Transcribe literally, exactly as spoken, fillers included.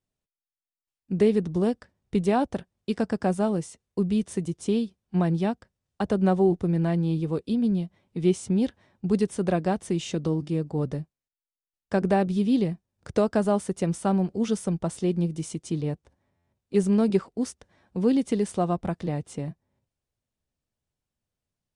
Дэвид Блэк, педиатр и, как оказалось, убийца детей, маньяк, от одного упоминания его имени весь мир будет содрогаться еще долгие годы. Когда объявили, кто оказался тем самым ужасом последних десяти лет, из многих уст вылетели слова проклятия.